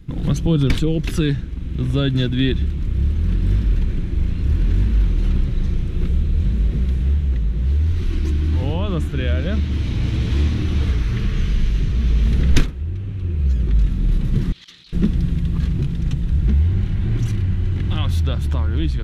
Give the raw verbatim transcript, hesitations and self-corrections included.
Ну, воспользуемся опцией задняя дверь. О, застряли. А, вот сюда ставлю, видите?